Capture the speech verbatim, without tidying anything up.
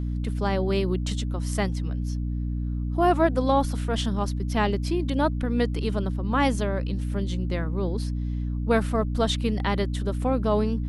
to fly away with Chichikov's sentiments. However, the laws of Russian hospitality do not permit Ivanov a miser infringing their rules, wherefore Plushkin added to the foregoing